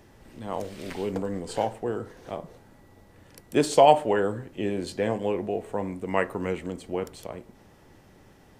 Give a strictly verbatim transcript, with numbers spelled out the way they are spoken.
Now we'll go ahead and bring the software up. This software is downloadable from the Micromeasurements website.